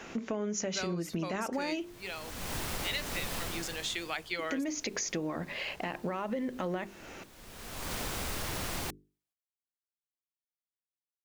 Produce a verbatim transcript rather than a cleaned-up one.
phone session with me that way, you know, benefit from using a shoe like yours. The Mystic Store at Robin Elect.